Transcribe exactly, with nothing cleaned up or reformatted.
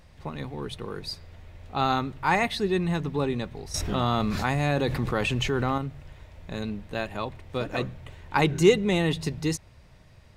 Plenty of horror stories. Um, I actually didn't have the bloody nipples. Um, I had a compression shirt on, and that helped. But I, I did manage to dis.